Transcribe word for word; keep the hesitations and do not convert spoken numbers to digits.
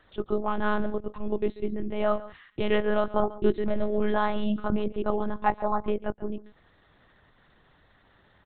쭉 완화하는 것도 방법일 수 있는데요. 예를 들어서 요즘에는 온라인 커뮤니티가 워낙 활성화되어 있다 보니